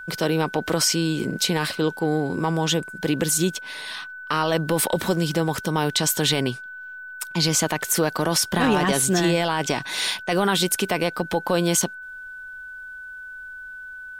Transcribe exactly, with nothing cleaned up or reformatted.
ktorý ma poprosí, či na chvíľku ma môže pribrzdiť, alebo v obchodných domoch to majú často ženy. Že sa tak chcú ako rozprávať no, a zdieľať. A tak ona vždycky tak ako pokojne sa